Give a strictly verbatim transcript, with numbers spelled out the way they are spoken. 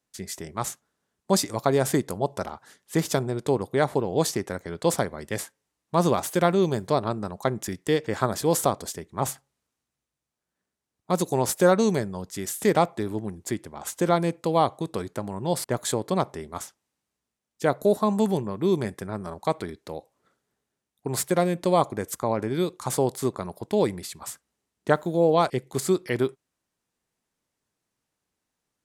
信しています。もし分かりやすいと思ったら、ぜひチャンネル登録やフォローをしていただけると幸いです。まずはステラルーメンとは何なのかについて話をスタートしていきます。まずこのステラルーメンのうちステラっていう部分についてはステラネットワークといったものの略称となっています。じゃあ後半部分のルーメンって何なのかというと、このステラネットワークで使われる仮想通貨のことを意味します。略語は エックスエル。